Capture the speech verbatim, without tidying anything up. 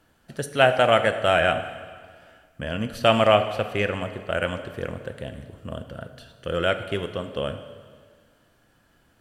Sitten sitten lähdetään rakentamaan ja meillä on niin Samaraaksa firmakin tai remonttifirma tekee niin noita. Et toi oli aika kivuton toi